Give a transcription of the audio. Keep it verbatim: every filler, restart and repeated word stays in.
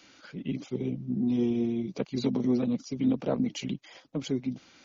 i w takich zobowiązaniach cywilnoprawnych, czyli na przykład